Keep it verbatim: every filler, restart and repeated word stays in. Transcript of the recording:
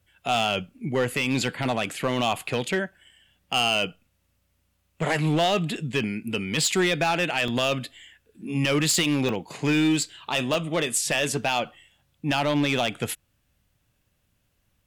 uh, where things are kind of like thrown off kilter. Uh, but I loved the the mystery about it. I loved noticing little clues. I loved what it says about not only like the